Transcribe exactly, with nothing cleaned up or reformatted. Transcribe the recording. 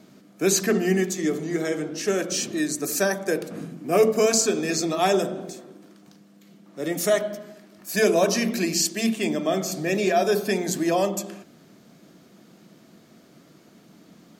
This community of New Haven Church is the fact that no person is an island. That in fact, theologically speaking, amongst many other things, we aren't